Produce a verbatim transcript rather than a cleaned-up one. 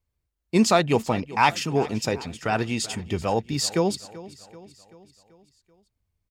Inside, you'll find actionable insights and strategies to develop these skills.